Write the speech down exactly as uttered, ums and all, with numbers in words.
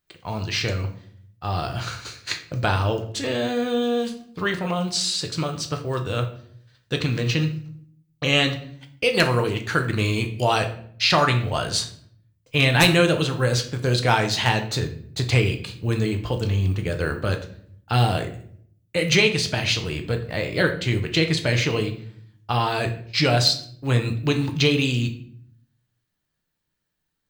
on the show uh, about uh, three, four months, six months before the the convention, and it never really occurred to me what sharding was. And I know that was a risk that those guys had to to take when they pulled the name together, but uh, Jake especially, but uh, Eric too, but Jake especially, uh, just when when J D